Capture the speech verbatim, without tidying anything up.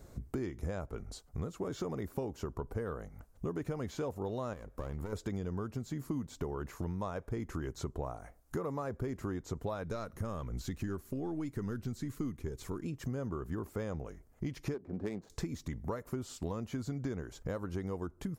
Big happens, and that's why so many folks are preparing. They're becoming self-reliant by investing in emergency food storage from My Patriot Supply. Go to my patriot supply dot com and secure four-week emergency food kits for each member of your family. Each kit contains tasty breakfasts, lunches, and dinners, averaging over two